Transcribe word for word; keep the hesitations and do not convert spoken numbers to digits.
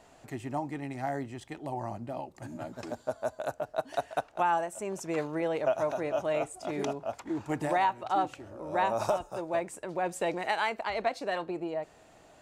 Because you don't get any higher, you just get lower on dope. And wow, that seems to be a really appropriate place to wrap up, wrap up the web, web segment. And I, I bet you that'll be the uh,